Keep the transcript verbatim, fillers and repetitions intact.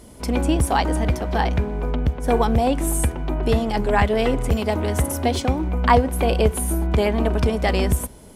opportunity, so I decided to apply. So what makes being a graduate in A W S special? I would say it's the learning opportunity that is